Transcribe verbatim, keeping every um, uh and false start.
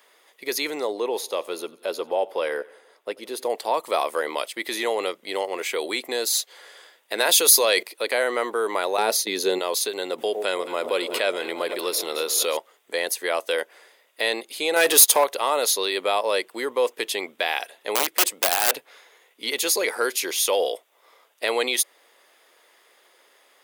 Because even the little stuff as a as a ball player, like you just don't talk about very much because you don't want to you don't want to show weakness. And that's just like, like I remember my last season, I was sitting in the bullpen with my buddy Kevin, who might be listening to this, so Vance, if you're out there. And he and I just talked honestly about, like, we were both pitching bad. And when you pitch bad, it just, like, hurts your soul. And when you